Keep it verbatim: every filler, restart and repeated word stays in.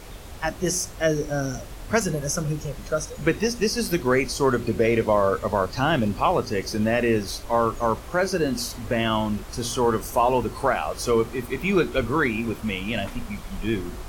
at this as uh, president as someone who can't be trusted. But this this is the great sort of debate of our of our time in politics, and that is, are are presidents bound to sort of follow the crowd? So if, if, if you agree with me, and I think you, you do,